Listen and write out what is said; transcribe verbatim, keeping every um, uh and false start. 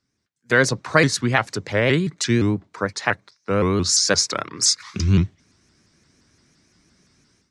there's a price we have to pay to protect those systems. Mm-hmm.